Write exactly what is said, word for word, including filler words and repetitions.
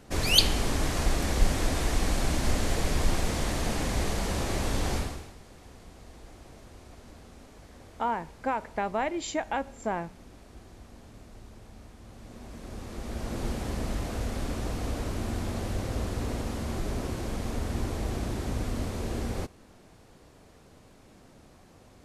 А. Как товарища отца.